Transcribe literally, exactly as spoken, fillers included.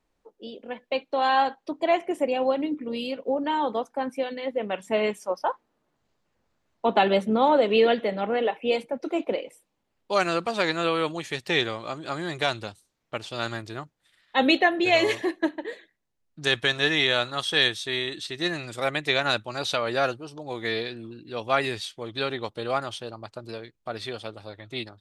Y respecto a, ¿tú crees que sería bueno incluir una o dos canciones de Mercedes Sosa? O tal vez no, debido al tenor de la fiesta. ¿Tú qué crees? Bueno, lo que pasa es que no lo veo muy fiestero. A mí, a mí me encanta, personalmente, ¿no? A mí también. Pero dependería, no sé, si, si tienen realmente ganas de ponerse a bailar. Yo supongo que el- los bailes folclóricos peruanos eran bastante parecidos a los argentinos.